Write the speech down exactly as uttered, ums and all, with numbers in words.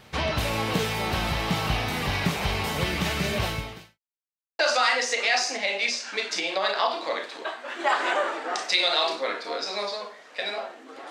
Das war eines der ersten Handys mit T neun Autokorrektur. T neun Autokorrektur, ist das noch so? Kennt ihr noch?